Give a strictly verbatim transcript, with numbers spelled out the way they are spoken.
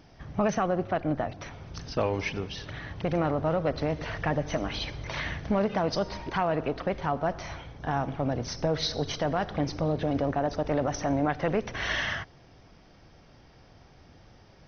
მოგესალმებით ბატონო დავით. Საუბრობს. დიდი მადლობა რომ გვეწვიეთ გადაცემაში. მოდით დავიწყოთ მთავარი კითხვით ალბათ, რომელიც ბევრს უჩნდება თქვენს ბოლოდროინდელ გადაწყვეტილებასთან მიმართებით.